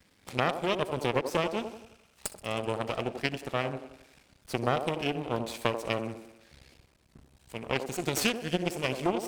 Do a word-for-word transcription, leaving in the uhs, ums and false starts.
nachhören auf unserer Webseite. Äh, da haben wir alle Predigtreihen zum Nachhören eben. Und falls einem von euch das interessiert, wie ging das denn eigentlich los?